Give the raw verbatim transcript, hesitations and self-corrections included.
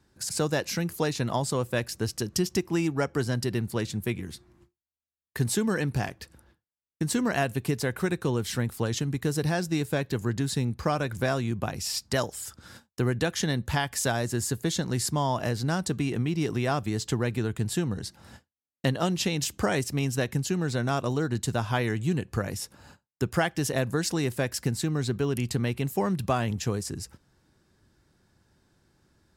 so that shrinkflation also affects the statistically represented inflation figures. Consumer impact. Consumer advocates are critical of shrinkflation because it has the effect of reducing product value by stealth. The reduction in pack size is sufficiently small as not to be immediately obvious to regular consumers. An unchanged price means that consumers are not alerted to the higher unit price. The practice adversely affects consumers' ability to make informed buying choices.